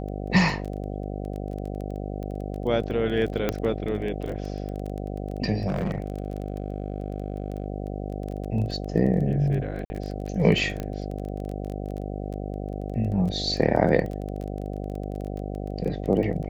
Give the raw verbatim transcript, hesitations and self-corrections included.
Cuatro letras, cuatro letras. Entonces, a ver. Usted. ¿Qué será eso? ¿Qué Uy. será eso? No sé, a ver. Entonces, por ejemplo,